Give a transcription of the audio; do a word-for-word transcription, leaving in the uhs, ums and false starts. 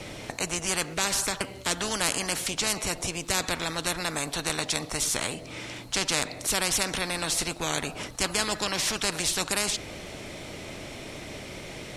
e di dire basta ad una inefficiente attività per l'ammodernamento della centosei. Gegè, sarai sempre nei nostri cuori, ti abbiamo conosciuto e visto crescere